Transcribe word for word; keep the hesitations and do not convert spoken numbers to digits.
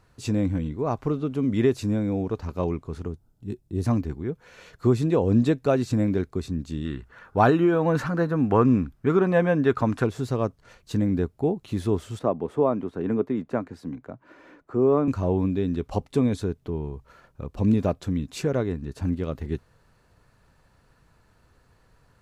진행형이고 앞으로도 좀 미래 진행형으로 다가올 것으로 예상되고요. 그것이 이제 언제까지 진행될 것인지 완료형은 상당히 좀 먼. 왜 그러냐면 이제 검찰 수사가 진행됐고 기소 수사, 뭐 소환 조사 이런 것들이 있지 않겠습니까? 그런 가운데 이제 법정에서 또 법리 다툼이 치열하게 이제 전개가 되겠.